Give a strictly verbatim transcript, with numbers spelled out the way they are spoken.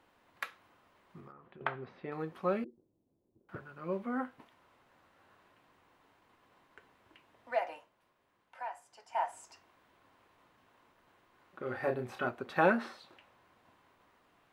Mount it on the ceiling plate. Turn it over. Ready. Press to test. Go ahead and start the test.